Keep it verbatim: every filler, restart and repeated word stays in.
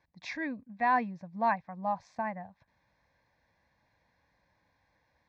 the true values of life are lost sight of.